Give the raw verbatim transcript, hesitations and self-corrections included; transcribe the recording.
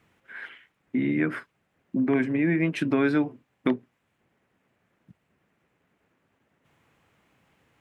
E em dois mil e vinte e dois eu, eu